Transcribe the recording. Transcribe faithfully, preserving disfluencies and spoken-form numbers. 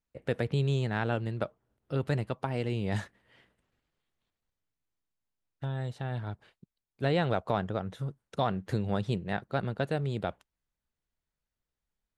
ไปไปที่นี่นะเราเน้นแบบเออไปไหนก็ไปอะไรอย่างเงี้ยใช่ใช่ครับแล้วอย่างแบบก่อนก่อนก่อนถึงหัวหินเนี่ยก็มันก็จะมีแบบ